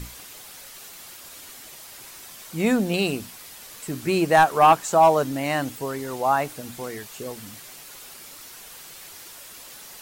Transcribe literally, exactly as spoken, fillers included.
You need to be that rock-solid man for your wife and for your children.